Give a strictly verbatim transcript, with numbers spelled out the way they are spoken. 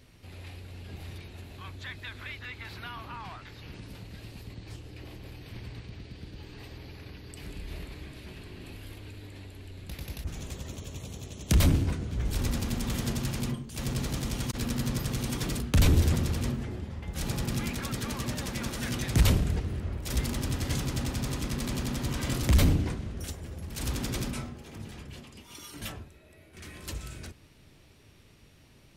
Objective Friedrich is now ours.